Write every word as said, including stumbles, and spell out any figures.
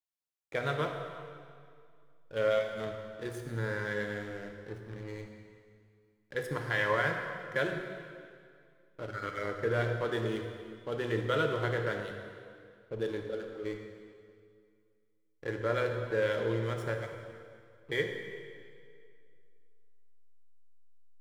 كنبة. آه اسم آه اسم ايه؟ اسم حيوان. كلب. آه كده فاضل ايه؟ فاضل البلد وحاجة تانية. فاضل البلد وايه؟ البلد آه، قول مثلا. ايه؟